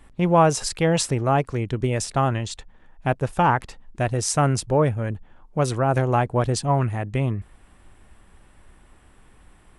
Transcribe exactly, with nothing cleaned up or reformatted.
He was scarcely likely to be astonished at the fact that his son's boyhood was rather like what his own had been.